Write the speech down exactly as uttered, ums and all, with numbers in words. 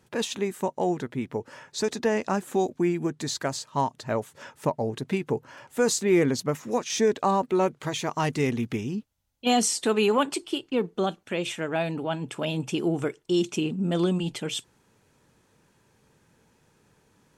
especially for older people. So today I thought we would discuss heart health for older people. Firstly, Elizabeth, what should our blood pressure ideally be? Yes, Toby, you want to keep your blood pressure around one twenty over eighty millimetres